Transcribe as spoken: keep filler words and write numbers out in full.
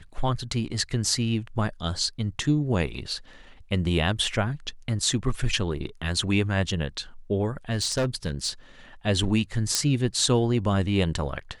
quantity is conceived by us in two ways, in the abstract and superficially as we imagine it, or as substance, as we conceive it solely by the intellect.